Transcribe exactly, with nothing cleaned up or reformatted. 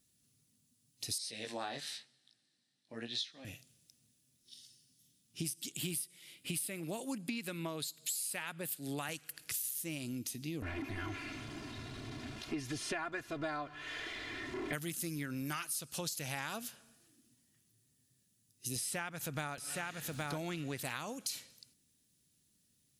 to save life or to destroy it. He's, he's, he's saying, what would be the most Sabbath-like thing to do right now? Is the Sabbath about everything you're not supposed to have? Is the Sabbath about Sabbath about going without?